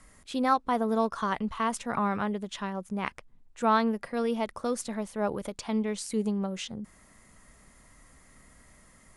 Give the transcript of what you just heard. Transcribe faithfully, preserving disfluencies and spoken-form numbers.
She knelt by the little cot and passed her arm under the child's neck, drawing the curly head close to her throat with a tender, soothing motion.